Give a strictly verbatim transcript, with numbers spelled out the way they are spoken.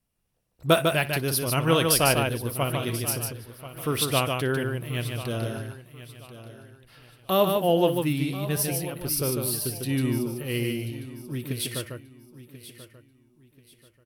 But, but back, back to this, to this one. one, I'm really, really excited, excited that we're finally getting some First Doctor and, and, and uh, of all of the missing episodes to do a reconstruct.